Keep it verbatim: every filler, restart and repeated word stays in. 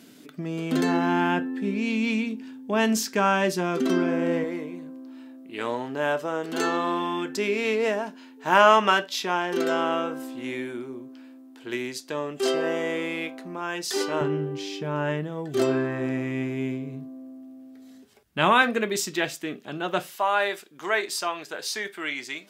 Make me happy when skies are grey. You'll never know, dear, how much I love you. Please don't take my sunshine away. Now I'm going to be suggesting another five great songs that are super easy